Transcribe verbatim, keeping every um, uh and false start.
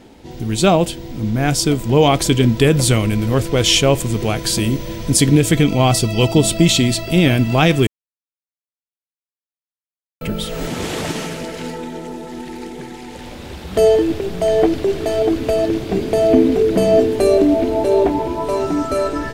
The result, a massive, low-oxygen dead zone in the northwest shelf of the Black Sea, and significant loss of local species and livelihoods.